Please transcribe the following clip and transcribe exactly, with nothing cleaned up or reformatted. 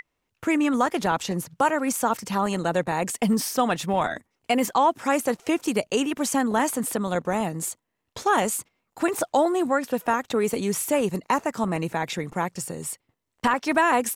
premium luggage options, buttery soft Italian leather bags, and so much more. And is all priced at fifty to eighty percent less than similar brands. Plus, Quince only works with factories that use safe and ethical manufacturing practices. Pack your bags